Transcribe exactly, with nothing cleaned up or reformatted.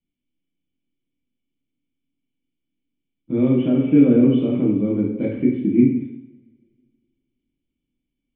اه مش عارف ليه غيروا بصراحة نظام التاكتكس دي.